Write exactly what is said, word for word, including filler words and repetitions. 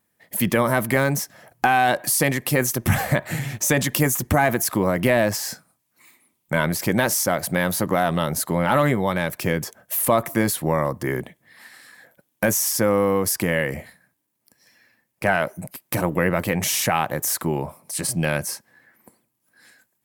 If you don't have guns, uh, send your kids to pri- send your kids to private school, I guess. Nah, I'm just kidding. That sucks, man. I'm so glad I'm not in school. I don't even want to have kids. Fuck this world, dude. That's so scary. Gotta, gotta worry about getting shot at school. It's just nuts.